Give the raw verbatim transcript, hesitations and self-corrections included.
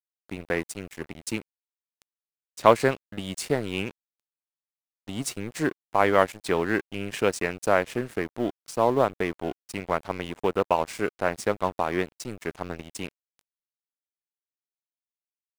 并被禁止离境。侨生李倩莹、黎勤志八月二十九日因涉嫌在深水埗骚乱被捕，尽管他们已获得保释，但香港法院禁止他们离境。